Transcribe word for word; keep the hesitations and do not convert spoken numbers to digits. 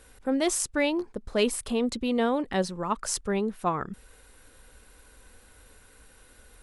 From this spring, the place came to be known as Rock Spring Farm.